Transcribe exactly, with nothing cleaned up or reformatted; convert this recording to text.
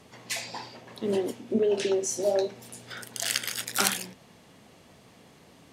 and then really being slow. Um,